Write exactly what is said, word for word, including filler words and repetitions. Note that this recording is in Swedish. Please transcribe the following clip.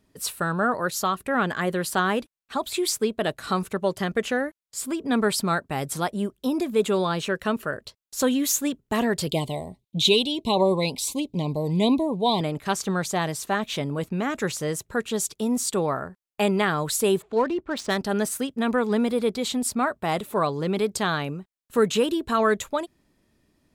It's firmer or softer on either side, helps you sleep at a comfortable temperature. Sleep Number smart beds let you individualize your comfort, so you sleep better together. J D Power ranks Sleep Number number one in customer satisfaction with mattresses purchased in-store. And now save forty percent on the Sleep Number limited edition smart bed for a limited time. For J D Power twenty